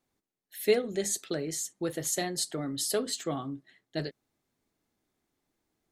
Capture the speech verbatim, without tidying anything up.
Fill this place with a sandstorm so strong that it